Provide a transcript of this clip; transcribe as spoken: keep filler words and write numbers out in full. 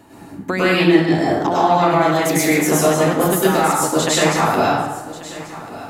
bringing in all of our life experiences. So I was like, what's the gospel? What should I talk about?